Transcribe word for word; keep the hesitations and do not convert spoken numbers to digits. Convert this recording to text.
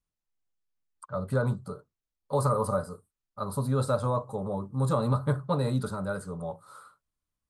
あの、ピラミッド、大阪で大阪です。あの、卒業した小学校も、もちろん今もね、いい年なんであれですけども、